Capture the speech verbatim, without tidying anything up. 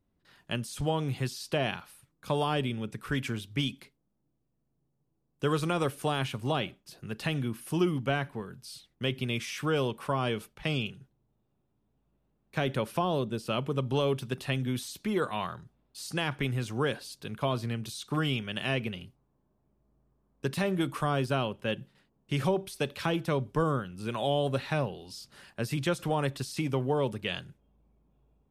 and swung his staff, colliding with the creature's beak. There was another flash of light, and the Tengu flew backwards, making a shrill cry of pain. Kaito followed this up with a blow to the Tengu's spear arm, snapping his wrist and causing him to scream in agony. The Tengu cries out that he hopes that Kaito burns in all the hells, as he just wanted to see the world again.